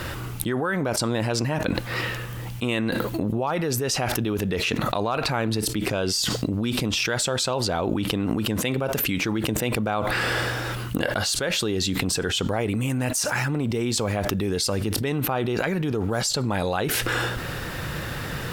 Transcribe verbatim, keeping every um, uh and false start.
You're worrying about something that hasn't happened. And why does this have to do with addiction? A lot of times it's because we can stress ourselves out. We can we can think about the future. We can think about, especially as you consider sobriety, man, that's how many days do I have to do this? Like, it's been five days. I got to do the rest of my life.